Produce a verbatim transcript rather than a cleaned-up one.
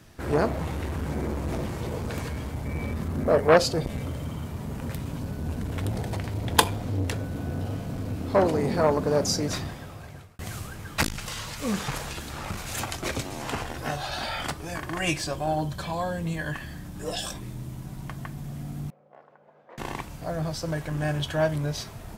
Yep. Alright, Rusty. Holy hell, look at that seat. That reeks of old car in here. Ugh. I don't know how somebody can manage driving this.